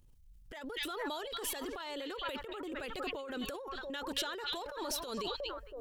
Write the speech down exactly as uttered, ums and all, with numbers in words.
ప్రభుత్వం మౌలిక సదుపాయాలలో పెట్టుబడులు పెట్టకపోవడంతో నాకు చాలా కోపం వస్తోంది.